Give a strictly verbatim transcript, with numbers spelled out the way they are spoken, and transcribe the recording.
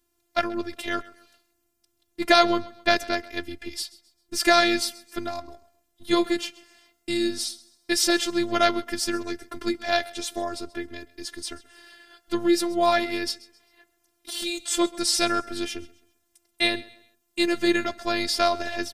I don't really care. The guy won back-to-back M V Ps. This guy is phenomenal. Jokic is essentially what I would consider like the complete package as far as a big man is concerned. The reason why is he took the center position and innovated a playing style that has